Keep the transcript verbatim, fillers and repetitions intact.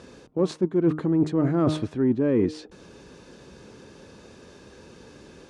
What's the good of coming to a house for three days?